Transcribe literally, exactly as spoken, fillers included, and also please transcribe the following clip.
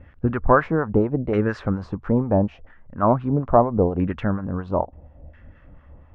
The departure of David Davis from the Supreme Bench, in all human probability, determined the result.